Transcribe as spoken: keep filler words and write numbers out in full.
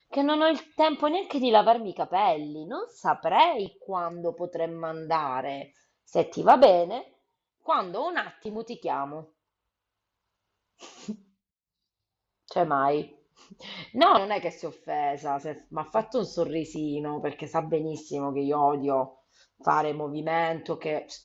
che non ho il tempo neanche di lavarmi i capelli, non saprei quando potremmo andare. Se ti va bene, quando ho un attimo ti chiamo. C'è mai? No, non è che si è offesa, mi ha fatto un sorrisino perché sa benissimo che io odio fare movimento, che